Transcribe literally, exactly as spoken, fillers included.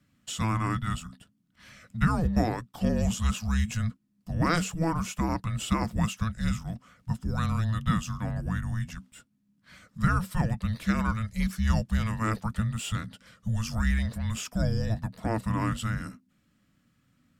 Sinai Desert. Darrell Bogg calls this region the last water stop in southwestern Israel before entering the desert on the way to Egypt. There Philip encountered an Ethiopian of African descent who was reading from the scroll of the prophet Isaiah.